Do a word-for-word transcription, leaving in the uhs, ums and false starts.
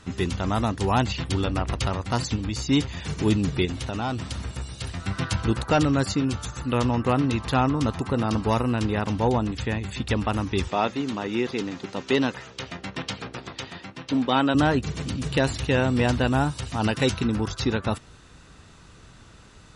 Ny ben'ny tanàna Androany, olana rataratasy no misy hoy ny ben'ny tanàna. Notokanana sy notsofindrano Androany ny trano natokana hanamboarana ny arim-bao an'ny fikambanam-behivavy mahery eny Antotapenaka. Ombanana ikasika miandana anakaiky ny morontsiraka